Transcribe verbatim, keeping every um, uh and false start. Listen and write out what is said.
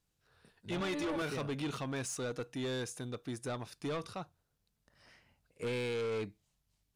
אם הייתי אומר לך בגיל חמש עשרה אתה תהיה סטנדאפיסט, זה היה מפתיע אותך?